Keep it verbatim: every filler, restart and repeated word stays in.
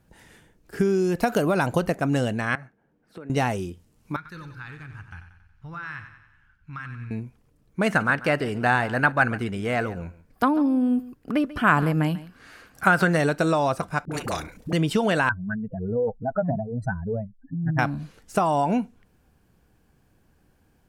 คือถ้าเกิดว่าหลังคลอดแต่กำเนิดนะส่วนใหญ่มักจะลงท้ายด้วยการผ่าตัดเพราะว่ามันไม่สามารถแก้ตัวเองได้และนับวันมันจะแย่ลงต้องรีบผ่าเลยไหมอ่าส่วนใหญ่เราจะรอสักพักนึงก่อนจะมีช่วงเวลาของมันในแต่ละโรคแล้วก็แต่ละองศาด้วยนะครับสอง